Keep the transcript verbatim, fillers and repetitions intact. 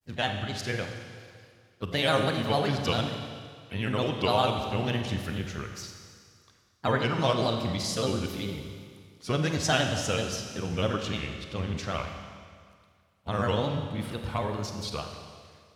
They've gotten pretty stale. But they are what you've always done, and you're an old dog with no energy for new tricks. Our inner monologue can be so defeating. Something inside of us says it'll never change, don't even try. On our own, we feel powerless and stuck.